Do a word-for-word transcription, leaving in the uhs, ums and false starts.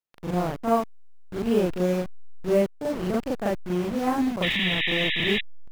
그래서 우리에게 왜 꼭 이렇게까지 해야 하는 것이냐고 우리